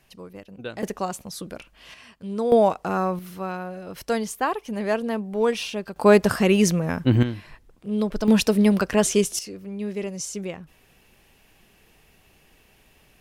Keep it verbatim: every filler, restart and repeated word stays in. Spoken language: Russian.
тебя уверен. Да. Это классно, супер. Но э, в, в Тони Старке, наверное, больше какой-то харизмы. Mm-hmm. Ну, потому что в нем как раз есть неуверенность в себе.